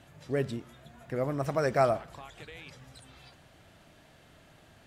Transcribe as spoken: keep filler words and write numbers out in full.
Reggie, que va con una zapa de cada.